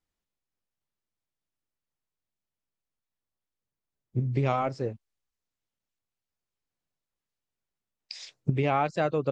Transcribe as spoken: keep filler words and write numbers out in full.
बिहार से। बिहार से आता उत्तर